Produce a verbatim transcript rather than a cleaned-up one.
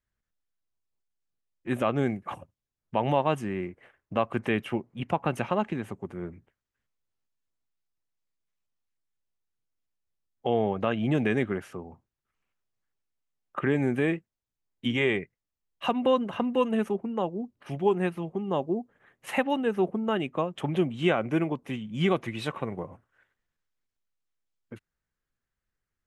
이- 나는 막막하지. 나 그때 조, 입학한 지 한 학기 됐었거든. 어, 나 이 년 내내 그랬어. 그랬는데 이게 한 번, 한 번 해서 혼나고, 두 번 해서 혼나고, 세 번 해서 혼나니까 점점 이해 안 되는 것들이 이해가 되기 시작하는 거야.